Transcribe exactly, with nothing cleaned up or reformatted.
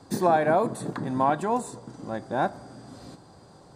Slide out in modules like that.